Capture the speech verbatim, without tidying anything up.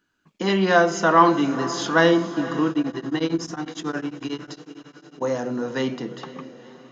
Areas surrounding the shrine, including the main sanctuary gate, were renovated.